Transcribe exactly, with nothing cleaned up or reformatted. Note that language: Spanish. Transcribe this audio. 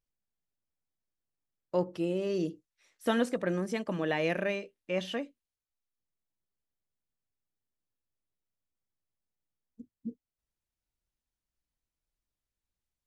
Ok. ¿Son los que pronuncian como la R, R?